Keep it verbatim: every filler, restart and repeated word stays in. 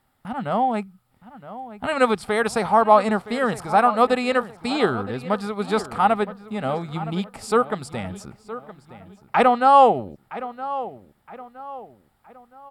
I don't know, like, I don't know. Like, I don't even know if it's fair to say Harbaugh interference because I don't know that he interfered as much as it was just kind of a, you know, unique circumstances. I don't know. I don't know. I don't know. I don't know.